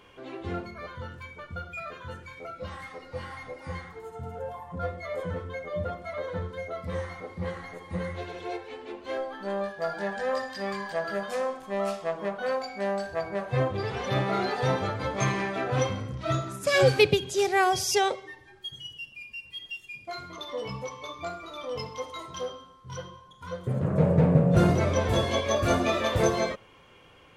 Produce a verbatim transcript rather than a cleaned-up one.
Salve Pettirosso.